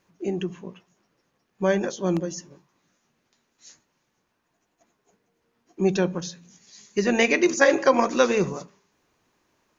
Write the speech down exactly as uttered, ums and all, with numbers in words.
into four minus one by seven metre पर second. ये जो नेगेटिव साइन का मतलब ये हुआ